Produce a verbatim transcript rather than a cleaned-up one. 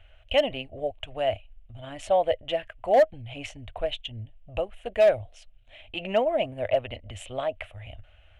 Kennedy walked away, but I saw that Jack Gordon hastened to question both the girls, ignoring their evident dislike for him.